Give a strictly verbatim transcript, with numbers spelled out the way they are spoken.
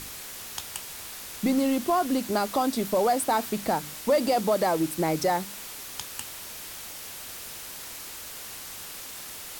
Benin Republic na country for West Africa wey get border with Niger.